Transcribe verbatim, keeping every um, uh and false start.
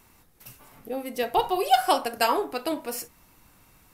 Я увидела, папа уехал тогда, он потом... Пос...